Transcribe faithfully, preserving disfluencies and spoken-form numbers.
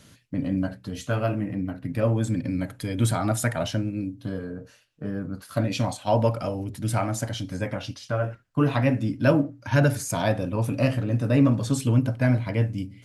من انك تشتغل، من انك تتجوز، من انك تدوس على نفسك علشان ت... آه، ما تتخانقش مع اصحابك، او تدوس على نفسك عشان تذاكر عشان تشتغل. كل الحاجات دي لو هدف السعاده اللي هو في الاخر اللي انت دايما باصص له وانت بتعمل الحاجات دي